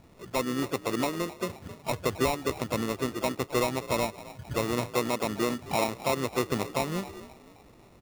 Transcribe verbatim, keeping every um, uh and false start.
David dice formalmente, hasta el plan de contaminación que tanto esperamos para de alguna forma también avanzar en los próximos años.